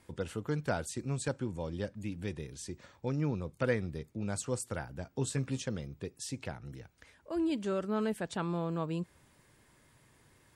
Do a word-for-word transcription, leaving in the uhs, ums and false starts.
per frequentarsi, non si ha più voglia di vedersi. Ognuno prende una sua strada o semplicemente si cambia. Ogni giorno noi facciamo nuovi incontri